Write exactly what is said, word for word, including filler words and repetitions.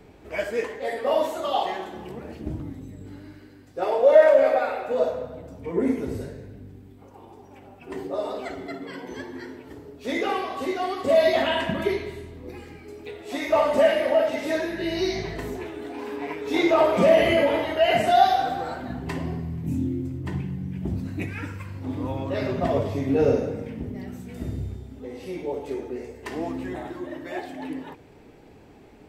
That's it. And most of all, don't worry about what Maretha said. Uh, she gonna, she gonna tell you how to preach. She gonna tell you what you shouldn't do. She gonna tell you when you mess up. That's because she loves you. And she wants your best. Won't you do the best you can?